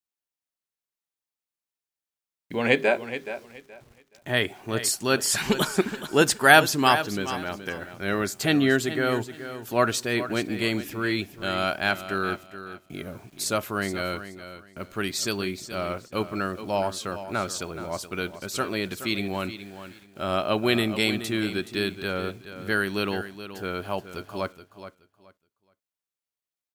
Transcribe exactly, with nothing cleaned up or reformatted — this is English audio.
You want to hit that? You want to hit that? You want to hit that? Hey, let's hey, let's let's, let's grab let's some grab optimism, some optimism out there. Out there. There was ten years ago, Florida State Florida went in Game State Three uh, after, after you know suffering, suffering a, a pretty silly uh, opener uh, loss, or not a silly loss, but a, a, certainly a defeating one. Uh, a win in Game Two that did uh, very little to help the collective.